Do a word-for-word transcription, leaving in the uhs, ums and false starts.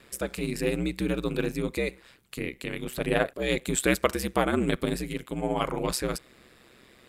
esta que hice en mi Twitter, donde les digo que, que, que me gustaría eh, que ustedes participaran. Me pueden seguir como arroba sebas